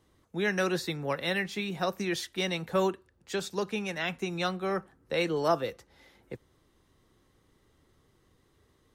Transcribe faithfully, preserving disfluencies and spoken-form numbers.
We are noticing more energy, healthier skin and coat, just looking and acting younger. They love it.